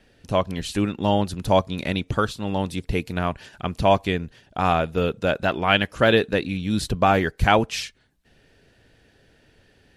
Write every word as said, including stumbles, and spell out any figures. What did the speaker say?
I'm talking your student loans. I'm talking any personal loans you've taken out. I'm talking uh, the, the that line of credit that you use to buy your couch.